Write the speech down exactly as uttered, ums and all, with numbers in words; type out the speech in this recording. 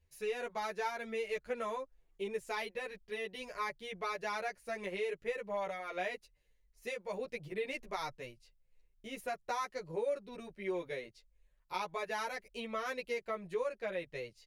Share बाजार मे एखनहुँ इनसाइडर ट्रेडिंग आकि बाजारक सङ्ग हेरफेर भऽ रहल अछि से बहुत घृणित बात अछि। ई सत्ताक घोर दुरुपयोग अछि आ बाजारक ईमानकेँ कमजोर करैत अछि।